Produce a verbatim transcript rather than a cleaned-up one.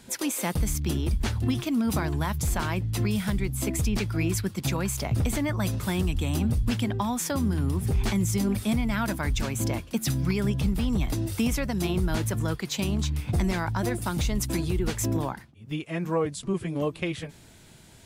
Once we set the speed, we can move our left side three hundred sixty degrees with the joystick. Isn't it like playing a game? We can also move and zoom in and out of our joystick. It's really convenient. These are the main modes of LocaChange, and there are other functions for you to explore. The Android spoofing location.